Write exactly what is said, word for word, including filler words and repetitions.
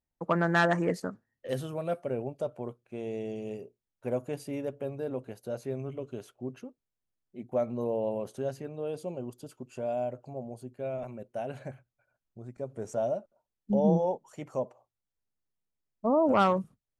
o cuando nadas y eso. Eso es buena pregunta porque creo que sí depende de lo que esté haciendo, es lo que escucho. Y cuando estoy haciendo eso, me gusta escuchar como música metal, música pesada Ujú. o hip hop Oh, también. wow.